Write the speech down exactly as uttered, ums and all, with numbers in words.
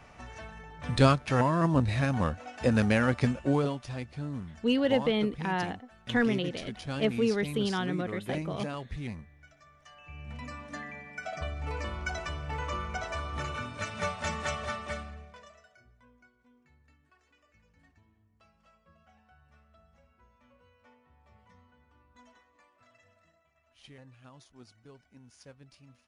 Doctor Armand Hammer, an American oil tycoon. We would have been uh, terminated if we were seen on a motorcycle. Shan House was built in seventeen